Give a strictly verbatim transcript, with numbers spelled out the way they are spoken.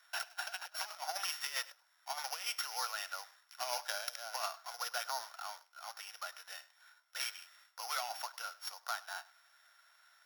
Homies did on the way to Orlando. Oh, okay. Yeah. But on the way back home, I don't, I don't think anybody did that. Maybe. But we're all fucked up, so probably not.